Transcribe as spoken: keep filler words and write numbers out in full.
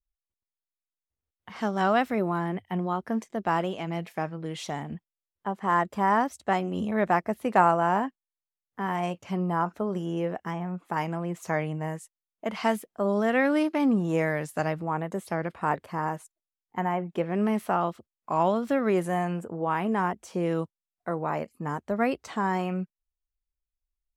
Hello, everyone, and welcome to the Body Image Revolution, a podcast by me, Rebecca Sigala. I cannot believe I am finally starting this. It has literally been years that I've wanted to start a podcast, and I've given myself all of the reasons why not to, or why it's not the right time.